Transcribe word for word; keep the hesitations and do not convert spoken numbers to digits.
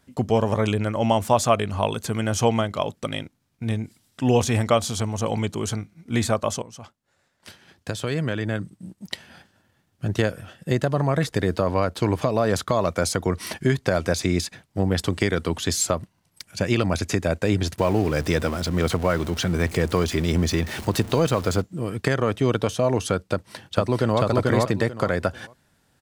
porvarillinen oman fasadin hallitseminen somen kautta, niin, niin luo siihen kanssa semmoisen omituisen lisätasonsa. Tässä on ihmeellinen, mä en tiedä, ei tämä varmaan ristiriitoa, vaan että sulla on vaan laaja skaala tässä, kun yhtäältä siis mun mielestä sun kirjoituksissa sä ilmaiset sitä, että ihmiset vaan luulee tietävänsä, millaisen vaikutuksen ne tekee toisiin ihmisiin. Mutta sitten toisaalta sä kerroit juuri tuossa alussa, että sä oot lukenut Agatha Christien dekkareita.